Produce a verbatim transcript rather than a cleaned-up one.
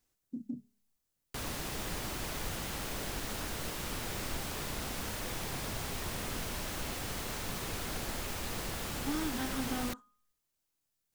ああ、なるほど。